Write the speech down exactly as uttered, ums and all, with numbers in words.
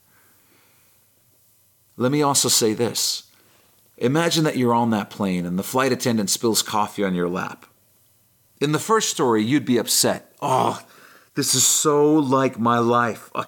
Let me also say this. Imagine that you're on that plane and the flight attendant spills coffee on your lap. In the first story, you'd be upset. Oh, this is so like my life.